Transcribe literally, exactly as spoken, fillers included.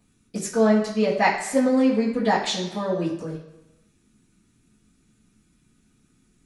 It's going to be a facsimile reproduction for a weekly.